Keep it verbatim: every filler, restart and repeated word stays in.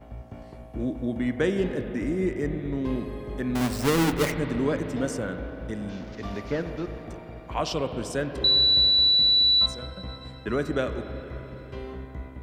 و- وبيبين قد ايه انه انه ازاي احنا دلوقتي مثلا ال- اللي كان ضد عشرة بالمية دلوقتي بقى